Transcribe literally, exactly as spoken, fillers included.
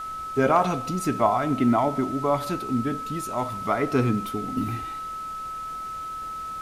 Der Rat hat diese Wahlen genau beobachtet und wird dies auch weiterhin tun.